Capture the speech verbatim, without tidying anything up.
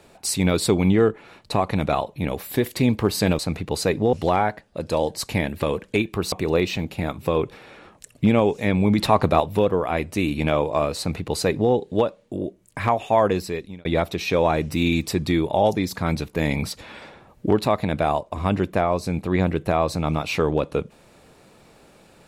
You know, so when you're talking about, you know, fifteen percent of some people say, well, Black adults can't vote, eight percent of the population can't vote. You know, and when we talk about voter I D, you know, uh, some people say, well, what, how hard is it? You know, you have to show I D to do all these kinds of things. We're talking about one hundred thousand, three hundred thousand. I'm not sure what the